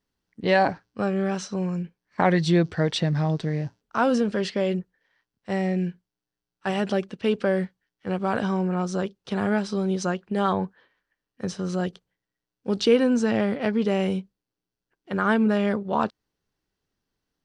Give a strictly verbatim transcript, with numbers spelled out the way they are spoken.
Yeah. Let me wrestle. And how did you approach him? How old were you? I was in first grade, and I had like the paper, and I brought it home, and I was like, can I wrestle? And he's like, no. And so I was like, well, Jaden's there every day, and I'm there watching.